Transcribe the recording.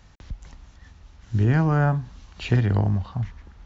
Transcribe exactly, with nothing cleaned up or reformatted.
белая черемуха